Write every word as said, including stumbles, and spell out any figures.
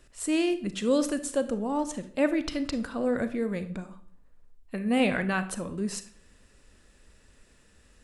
See, the jewels that stud the walls have every tint and color of your rainbow, and they are not so elusive.